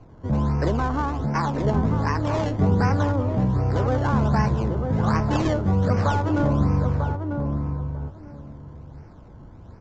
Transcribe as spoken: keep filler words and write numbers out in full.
But in my heart, I was done. I made my move. It was all about you. It was all I feel. So far removed. So far removed.